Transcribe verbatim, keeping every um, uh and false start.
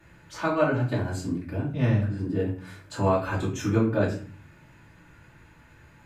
사과를 하지 않았습니까? 예. 그래서 이제 저와 가족 주변까지